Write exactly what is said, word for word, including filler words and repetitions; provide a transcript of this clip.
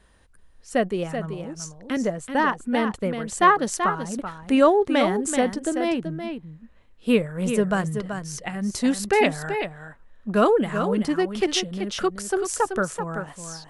said the animals, said the animals and as and that as meant that they meant were satisfied, were satisfied, the old the man, old said, man to the said to the maiden, Here is Here abundance, is abundance and to and spare. To spare. Go now, Go into, now the into the kitchen and cook some supper, supper for us.